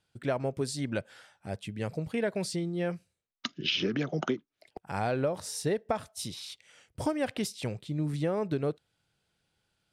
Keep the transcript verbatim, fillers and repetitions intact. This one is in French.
plus clairement possible. As-tu bien compris la consigne ? J'ai bien compris. Alors, c'est parti. Première question qui nous vient de notre